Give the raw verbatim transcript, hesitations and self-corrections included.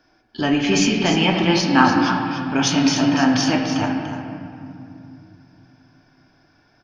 L'edifici tenia tres naus, però sense transsepte.